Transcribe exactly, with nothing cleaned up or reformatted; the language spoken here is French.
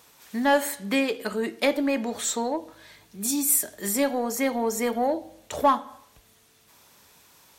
neuf D rue Edmé Boursault, dix, zéro zéro zéro, Troyes.